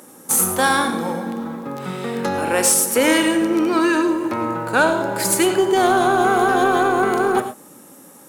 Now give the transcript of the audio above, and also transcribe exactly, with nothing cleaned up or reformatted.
Стану растерянную, как всегда.